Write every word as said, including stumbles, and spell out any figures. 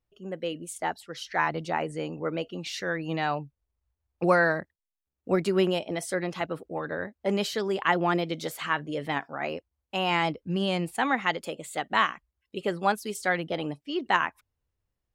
taking the baby steps. We're strategizing. We're making sure, you know, we're we're doing it in a certain type of order. Initially, I wanted to just have the event right. And me and Summer had to take a step back because once we started getting the feedback